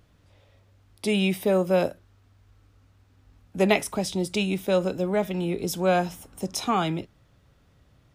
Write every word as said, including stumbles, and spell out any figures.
Do you feel that, the next question is, do you feel that the revenue is worth the time